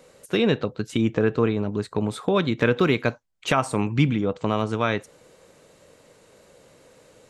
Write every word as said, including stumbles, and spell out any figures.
Палестини, тобто цієї території на Близькому Сході, території, яка часом в Біблії, от вона називається